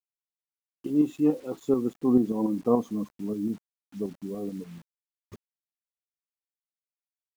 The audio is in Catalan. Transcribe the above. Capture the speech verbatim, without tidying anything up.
Inicia els seus estudis elementals en els col·legis del Pilar de Madrid.